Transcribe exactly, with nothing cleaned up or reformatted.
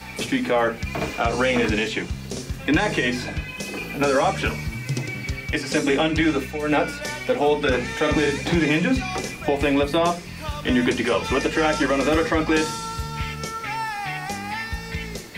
streetcar uh, rain is an issue. In that case, another option is to simply undo the four nuts that hold the trunk lid to the hinges. Whole thing lifts off, and you're good to go. So at the track, you run without a trunk lid.